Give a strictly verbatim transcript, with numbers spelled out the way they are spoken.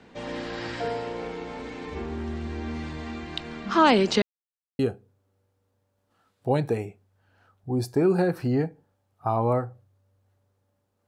Hi, Jay. Here. Point A. We still have here our